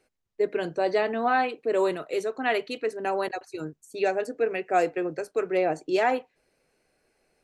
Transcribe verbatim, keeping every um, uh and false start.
De pronto allá no hay, pero bueno, eso con Arequipa es una buena opción. Si vas al supermercado y preguntas por brevas y hay,